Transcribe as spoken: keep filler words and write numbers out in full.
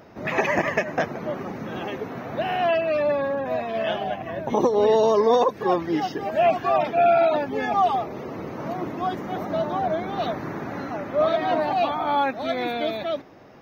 Ô, oh, louco, bicho. Os dois pescadores aí, ó. Olha, olha, olha.